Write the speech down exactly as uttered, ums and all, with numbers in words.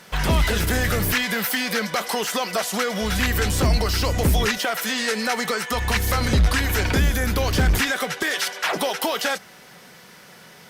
Cause big and feed him, feed him, back row slump, that's where we'll leave him. Something got shot before he tried fleeing, now we got his block on family grieving. Bleeding, don't try and play like a bitch, got caught, try